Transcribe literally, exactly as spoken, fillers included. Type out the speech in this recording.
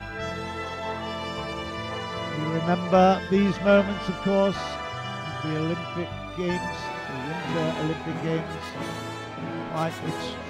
You remember these moments, of course, the Olympic Games, the Winter Olympic Games, quite